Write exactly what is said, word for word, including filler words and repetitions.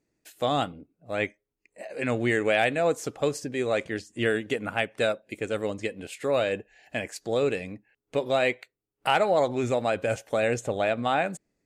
fun, like in a weird way. I know it's supposed to be like you're you're getting hyped up because everyone's getting destroyed and exploding, but like I don't want to lose all my best players to landmines.